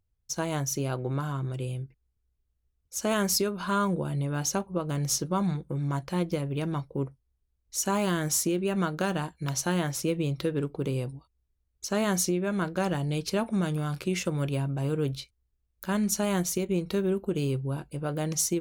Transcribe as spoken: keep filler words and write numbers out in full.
sayansi yaguma aha murembe. Sayansi y'obuhangwa nebaasa kubaganisibwamu omu mataagi abiri amakuru: sayansi y'ebyamagara na sayansi y'ebintu ebirikureebwa. Sayansi y'ebyamagara neekira kumanywa nk'ishomo rya biology, kandi sayansi y'ebintu ebirikureebwa ebaganisiibwe